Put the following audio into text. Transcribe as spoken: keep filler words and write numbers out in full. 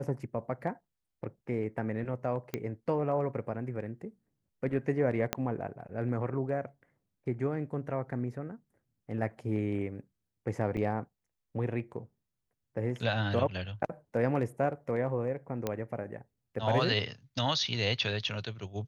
salchipapa acá, porque también he notado que en todo lado lo preparan diferente, pues yo te llevaría como al, al- al mejor lugar que yo he encontrado acá en mi zona, en la que pues sabría muy rico. Entonces, te voy Claro, a claro. molestar, te voy a molestar, te voy a joder cuando vaya para allá. ¿Te No, parece? de, no, sí, de hecho, de hecho, no te preocupes.